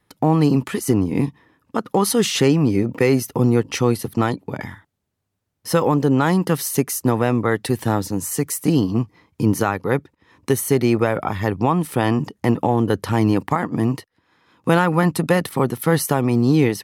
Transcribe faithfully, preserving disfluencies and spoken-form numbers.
only imprison you, but also shame you based on your choice of nightwear. So on the night of sixth of November two thousand sixteen, in Zagreb, the city where I had one friend and owned a tiny apartment, when I went to bed for the first time in years